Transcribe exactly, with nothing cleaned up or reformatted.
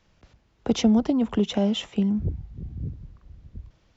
почему ты не включаешь фильм